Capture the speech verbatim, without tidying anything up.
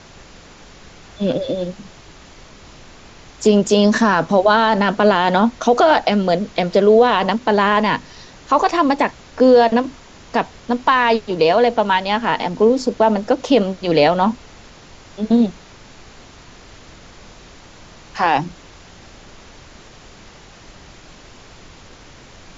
อืมอืม จริงๆค่ะเพราะว่าน้ำปลาร้าเนาะเขาก็แอมเหมือนแอมจะรู้ว่าน้ำปลาร้าน่ะเขาก็ทำมาจากเกลือน้ำกับน้ำปลาอยู่แล้วอะไรประมาณเนี้ยค่ะแอมก็รู้สึกว่ามันก็เค็มอยู่แล้วเนาะอืมค่ะ